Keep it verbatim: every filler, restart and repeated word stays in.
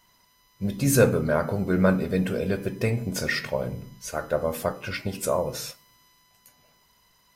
Mit dieser Bemerkung will man eventuelle Bedenken zerstreuen, sagt aber faktisch nichts aus.